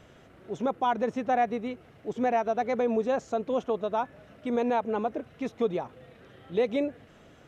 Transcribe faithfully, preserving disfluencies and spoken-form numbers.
उसमें पारदर्शिता रहती थी, उसमें रहता था कि भाई मुझे संतुष्ट होता था कि मैंने अपना मत किसको दिया। लेकिन